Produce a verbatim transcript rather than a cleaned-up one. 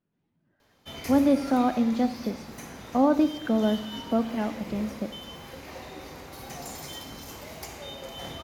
When they saw injustice, all these scholars spoke out against it.